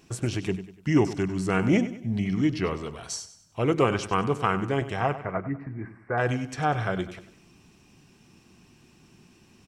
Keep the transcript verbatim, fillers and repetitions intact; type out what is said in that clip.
میشه که بیفته رو زمین نیروی جاذبه است. حالا دانشمندا فهمیدن که هر چقدر یه چیزی سریعتر حرکت